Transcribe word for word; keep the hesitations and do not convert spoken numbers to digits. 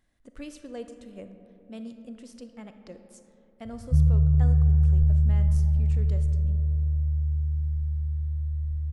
The priest related to him many interesting anecdotes and also spoke eloquently of man's future destiny.